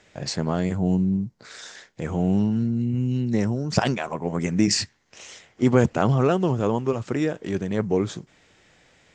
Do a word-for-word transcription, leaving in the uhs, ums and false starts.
Ese man es un, es un, es un zángano, como quien dice. Y pues estábamos hablando, me estaba tomando la fría y yo tenía el bolso.